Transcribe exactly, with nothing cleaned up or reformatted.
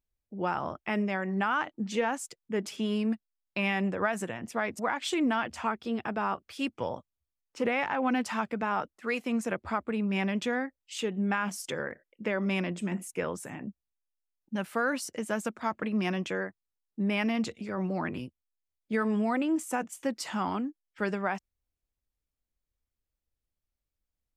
well. And they're not just the team and the residents, right? We're actually not talking about people. Today, I want to talk about three things that a property manager should master their management skills in. The first is, as a property manager, manage your morning. Your morning sets the tone for the rest.